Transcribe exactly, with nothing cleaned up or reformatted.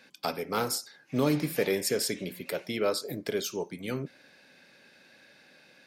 Además, no hay diferencias significativas entre su opinión